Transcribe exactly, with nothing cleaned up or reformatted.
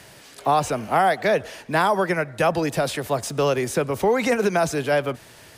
Awesome. All right, good. Now we're going to doubly test your flexibility. So before we get into the message, I have a